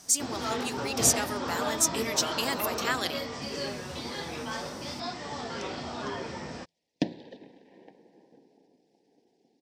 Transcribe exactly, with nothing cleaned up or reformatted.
Magnesium will help you rediscover balance, energy, and vitality.